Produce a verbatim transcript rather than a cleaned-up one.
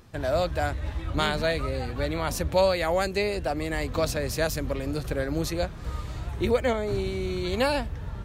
En la docta, más allá de que venimos a hacer pop y aguante, también hay cosas que se hacen por la industria de la música. Y bueno, y, y nada,